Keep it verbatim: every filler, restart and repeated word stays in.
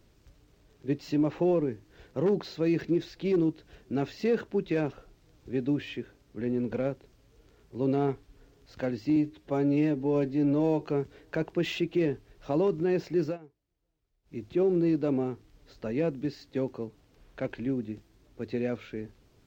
Ведь семафоры рук своих не вскинут на всех путях, ведущих в Ленинград. Луна скользит по небу одиноко, как по щеке холодная слеза, и темные дома стоят без стекол, как люди, потерявшие